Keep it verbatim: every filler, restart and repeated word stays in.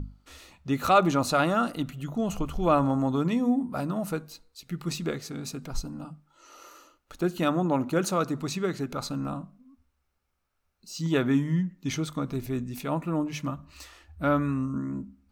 des crabes et j'en sais rien, et puis du coup on se retrouve à un moment donné où, bah non en fait, c'est plus possible avec ce, cette personne-là. Peut-être qu'il y a un monde dans lequel ça aurait été possible avec cette personne-là, s'il y avait eu des choses qui ont été faites différentes le long du chemin. Euh,